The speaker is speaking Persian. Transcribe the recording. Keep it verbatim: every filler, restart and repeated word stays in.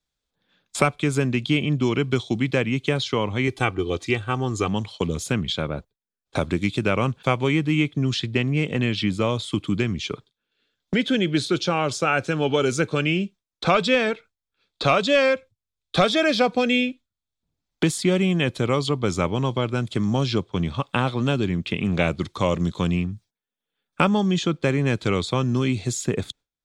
سبک زندگی این دوره به خوبی در یکی از شعارهای تبلیغاتی همان زمان خلاصه می شود. تبلیغی که در آن فواید یک نوشیدنی انرژیزا ستوده می شد. میتونی بیست و چهار ساعته مبارزه کنی؟ تاجر؟ تاجر؟ تاجر ژاپنی؟ بسیاری این اعتراض را به زبان آوردند که ما ژاپنی ها عقل نداریم که اینقدر کار میکنیم. اما میشد در این اعتراض ها نوعی حس